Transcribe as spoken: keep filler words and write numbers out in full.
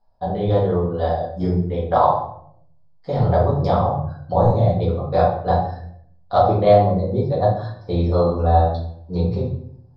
Anh đi ra đường là dừng đèn đỏ, cái hành động rất nhỏ mỗi ngày đều bắt gặp là ở Việt Nam mình em biết rồi đó, thì thường là những cái